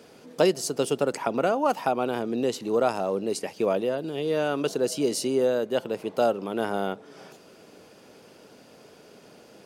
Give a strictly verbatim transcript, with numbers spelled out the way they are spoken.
قضية السترة الحمراء واضحة معناها من الناس اللي وراها والناس اللي يحكيوا عليها أن هي مسألة سياسية داخلة في إطار معناها